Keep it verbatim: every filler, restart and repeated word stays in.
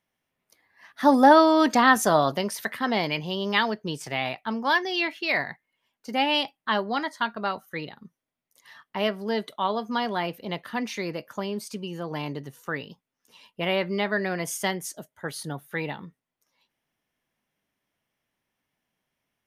Hello, Dazzle. Thanks for coming and hanging out with me today. I'm glad that you're here. Today, I want to talk about freedom. I have lived all of my life in a country that claims to be the land of the free, yet I have never known a sense of personal freedom.